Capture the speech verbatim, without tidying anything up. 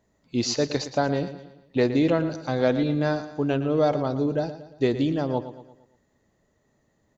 y Sekstane le dieron a Galina una nueva armadura de dínamo